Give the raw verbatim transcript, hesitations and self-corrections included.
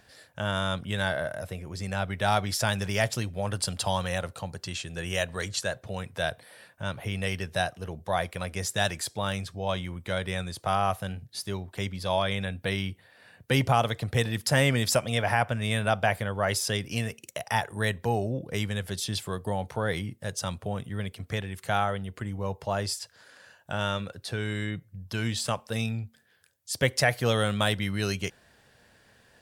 Um, you know, I think it was in Abu Dhabi, saying that he actually wanted some time out of competition, that he had reached that point that um, he needed that little break. And I guess that explains why you would go down this path and still keep his eye in and be be part of a competitive team. And if something ever happened and he ended up back in a race seat in at Red Bull, even if it's just for a Grand Prix at some point, you're in a competitive car and you're pretty well placed um, to do something spectacular and maybe really get